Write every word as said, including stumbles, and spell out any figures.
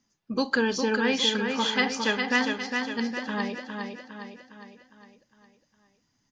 Book a reservation for Hester, Ben and I.